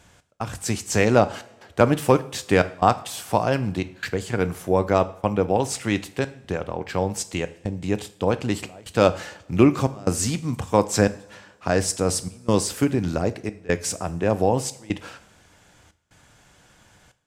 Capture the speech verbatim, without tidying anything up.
achtzig Zähler. Damit folgt der Markt vor allem den schwächeren Vorgaben von der Wall Street, denn der Dow Jones, der tendiert deutlich leichter. null Komma sieben Prozent heißt das Minus für den Leitindex an der Wall Street.